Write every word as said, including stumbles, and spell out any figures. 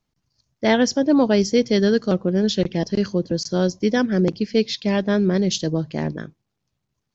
در قسمت مقایسه تعداد کارکنان شرکت‌های خودروساز دیدم همگی فکر کردند من اشتباه کردم.